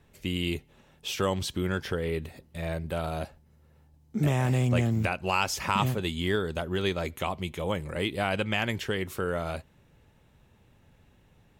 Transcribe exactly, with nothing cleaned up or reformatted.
the Strome Spooner trade and uh, Manning, like and, that last half yeah. of the year that really like got me going. Right, yeah, the Manning trade for uh,